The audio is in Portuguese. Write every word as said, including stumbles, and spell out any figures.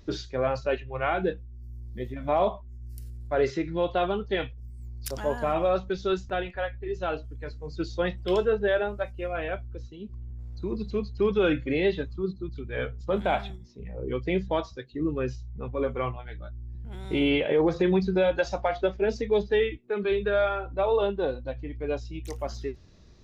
que é lá na cidade de Murada, medieval, parecia que voltava no tempo. Só ah. faltava as pessoas estarem caracterizadas, porque as construções todas eram daquela época, assim, tudo, tudo, tudo, a igreja, tudo, tudo, tudo. É fantástico, hum. assim. Eu tenho fotos daquilo, mas não vou lembrar o nome agora. Hum. E eu gostei muito da, dessa parte da França e gostei também da, da Holanda, daquele pedacinho que eu passei